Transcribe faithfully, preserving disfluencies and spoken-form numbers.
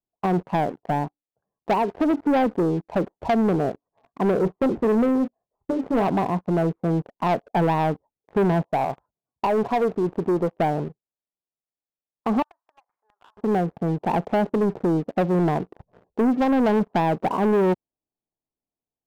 and character. The activity I do takes ten minutes, and it is simply me speaking out my affirmations out aloud to myself. I encourage you to do the same. I have a selection of affirmations that I carefully choose every month. These run alongside the annual